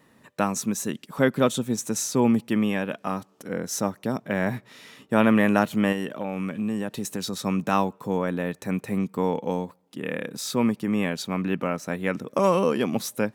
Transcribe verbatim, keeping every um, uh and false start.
dansmusik. Självklart så finns det så mycket mer att eh, söka. Eh, jag har nämligen lärt mig om nya artister såsom Dauko eller Tentenko och eh, så mycket mer, så man blir bara så här helt, åh, jag måste